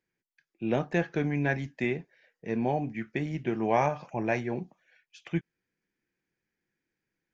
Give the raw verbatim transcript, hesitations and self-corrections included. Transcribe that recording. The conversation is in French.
L'intercommunalité est membre du Pays de Loire en Layon, structure